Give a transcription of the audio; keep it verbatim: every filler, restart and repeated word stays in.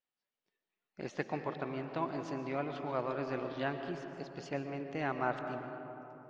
Este comportamiento encendió a los jugadores de los Yankees, especialmente a Martin.